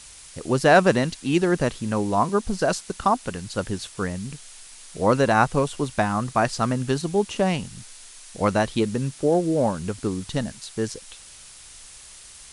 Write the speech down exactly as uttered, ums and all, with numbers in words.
It was evident either that he no longer possessed the confidence of his friend, or that Athos was bound by some invisible chain, or that he had been forewarned of the lieutenant's visit.